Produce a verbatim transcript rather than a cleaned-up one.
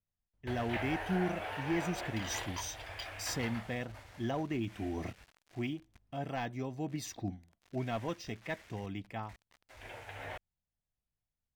Laudetur Jesus Christus, semper laudetur, qui a Radio Vobiscum, una voce cattolica.